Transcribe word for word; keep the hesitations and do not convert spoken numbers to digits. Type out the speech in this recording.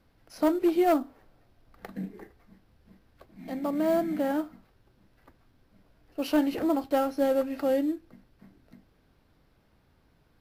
Zombie hier. Enderman, gell? Wahrscheinlich immer noch derselbe wie vorhin.